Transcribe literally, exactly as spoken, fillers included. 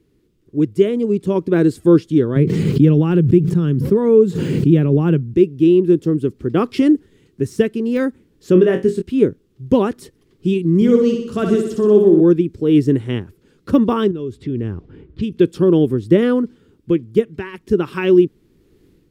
With Daniel, we talked about his first year, right? He had a lot of big-time throws. He had a lot of big games in terms of production. The second year, some of that disappeared. But he nearly cut his turnover-worthy plays in half. Combine those two now. Keep the turnovers down, but get back to the highly